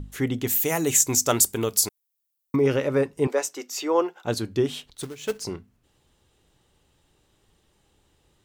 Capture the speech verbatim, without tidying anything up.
für die gefährlichsten Stunts benutzen, um ihre Investition, also dich, zu beschützen.